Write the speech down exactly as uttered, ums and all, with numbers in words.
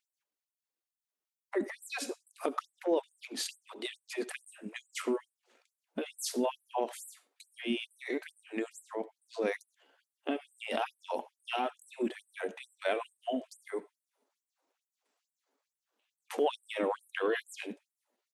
I guess just a couple of things I did to kind of neutral. It's love, free, neutral, like, I mean, yeah, oh, I do that, I think I don't want to point in the right direction.